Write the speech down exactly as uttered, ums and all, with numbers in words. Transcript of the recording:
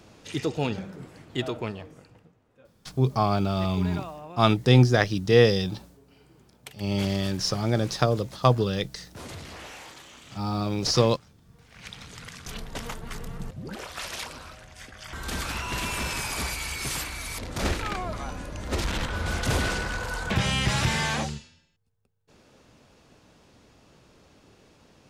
Ito ko niya. Ito ko niya. On um on things that he did, and so I'm gonna tell the public. Um, so.